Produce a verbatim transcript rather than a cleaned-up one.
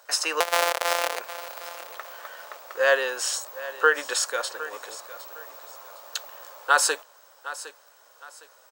That is pretty disgusting looking. Not so, not so, not so.